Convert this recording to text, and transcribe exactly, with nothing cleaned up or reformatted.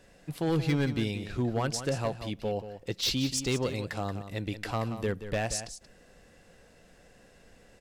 Full human being who wants to help people achieve stable income and become their best